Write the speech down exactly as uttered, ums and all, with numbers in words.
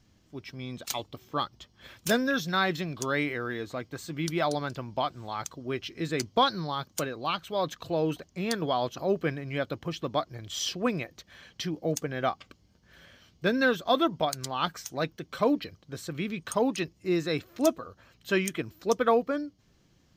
which means out the front. Then there's knives in gray areas like the Civivi Elementum button lock, which is a button lock, but it locks while it's closed and while it's open, and you have to push the button and swing it to open it up. Then there's other button locks like the Cogent. The Civivi Cogent is a flipper, so you can flip it open